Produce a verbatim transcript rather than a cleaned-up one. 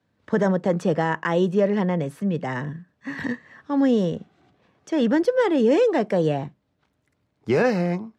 보다 못한 제가 아이디어를 하나 냈습니다. 어머니, 저 이번 주말에 여행 갈까 예? 여행?